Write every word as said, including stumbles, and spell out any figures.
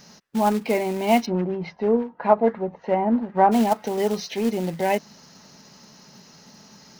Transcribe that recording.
One can imagine these two, covered with sand, running up the little street in the bright